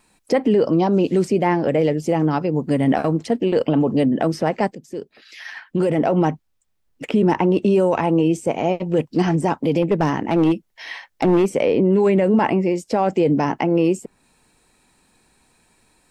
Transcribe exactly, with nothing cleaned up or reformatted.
Chất lượng nha, Lucy đang ở đây là Lucy đang nói về một người đàn ông chất lượng, là một người đàn ông soái ca thực sự, người đàn ông mà khi mà anh ấy yêu, anh ấy sẽ vượt ngàn dặm để đến với bạn, anh ấy anh ấy sẽ nuôi nấng bạn, anh sẽ cho tiền bạn, anh ấy sẽ